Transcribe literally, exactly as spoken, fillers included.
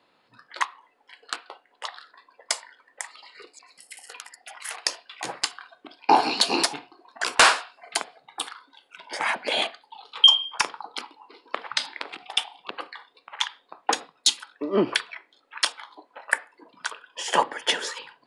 Drop that. Mm. Super juicy.